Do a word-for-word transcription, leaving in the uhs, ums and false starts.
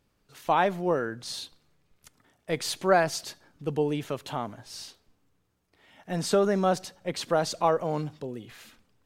five words expressed the belief of Thomas. And so they must express our own belief.